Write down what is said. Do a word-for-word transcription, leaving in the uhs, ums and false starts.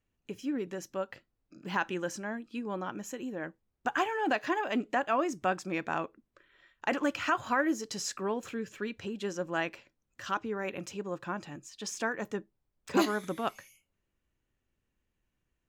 if you read this book, happy listener, you will not miss it either. But I don't know, that kind of, and that always bugs me about, I don't like, how hard is it to scroll through three pages of like copyright and table of contents? Just start at the cover of the book.